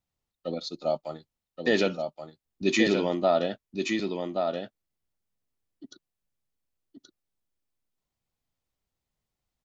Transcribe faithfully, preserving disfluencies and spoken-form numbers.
Attraverso Trapani. Te hai già Trapani. Deciso dove andare? Deciso dove andare?